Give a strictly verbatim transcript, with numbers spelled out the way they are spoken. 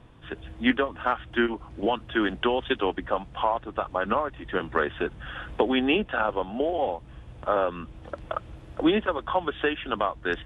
You don't have to want to endorse it or become part of that minority to embrace it. But we need to have a more, um, we need to have a conversation about this